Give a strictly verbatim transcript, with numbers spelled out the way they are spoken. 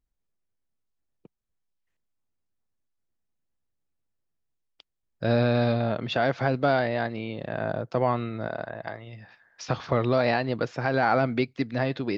آه مش عارف هل بقى يعني آه طبعا آه يعني استغفر الله يعني، بس هل العالم بيكتب نهايته